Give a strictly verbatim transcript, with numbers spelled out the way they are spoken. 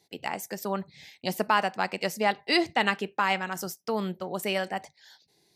pitäisikö sun, jos sä päätät vaikka, että jos vielä yhtenäkin päivänä susta tuntuu siltä, että